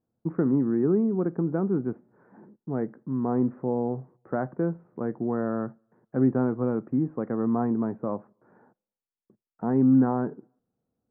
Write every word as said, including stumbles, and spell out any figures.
For me, really, what it comes down to is just like mindful practice, like where every time I put out a piece, like I remind myself, I'm not